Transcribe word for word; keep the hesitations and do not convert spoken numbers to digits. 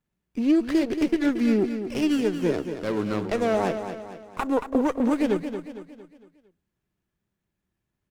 You could interview any of them. They were number and they're like, I'm, we're, we're going to